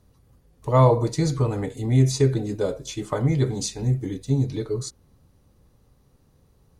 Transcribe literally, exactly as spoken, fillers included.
Право быть избранными имеют все кандидаты, чьи фамилии внесены в бюллетени для голосования.